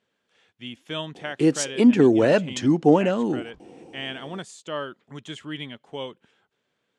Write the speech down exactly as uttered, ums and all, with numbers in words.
The film tax it's credit. It's Interweb two point oh. And I want to start with just reading a quote